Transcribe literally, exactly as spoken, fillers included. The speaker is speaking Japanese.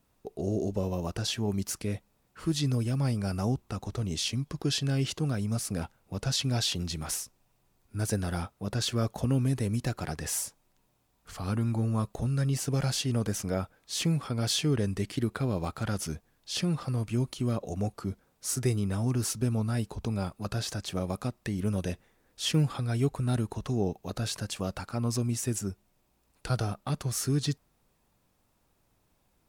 大叔母は私を見つけ、不治の病が治ったことに振幅しない人がいますが、私が信じます。なぜなら私はこの目で見たからです。ファールンゴンはこんなに素晴らしいのですが、春波が修練できるかは分からず、春波の病気は重く、すでに治る術もないことが私たちは分かっているので、春波が良くなることを私たちは高望みせず、ただあと数日